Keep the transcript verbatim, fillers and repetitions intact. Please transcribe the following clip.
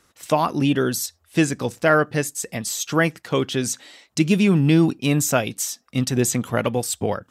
thought leaders, physical therapists, and strength coaches to give you new insights into this incredible sport.